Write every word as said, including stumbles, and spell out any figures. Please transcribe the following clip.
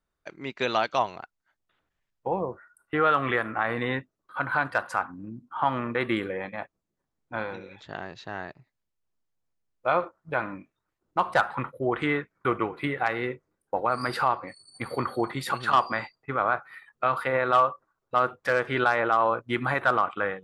มีเกินร้อยกล่องอ่ะโอ้พี่ว่าโรงเรียนไอ้นี้ค่อนข้างจัดสรรห้องได้ดีเลยเนี่ยเอออืมใช่ใช่แล้วอย่างนอกจากคุณครูที่ดุๆที่ไอ้บอกว่าไม่ชอบเนี่ยมีคุณครูที่ชออือหือบชอบไหมที่แบบว่าโอเคเราเราเจอทีไรเรายิ้มให้ตลอดเลย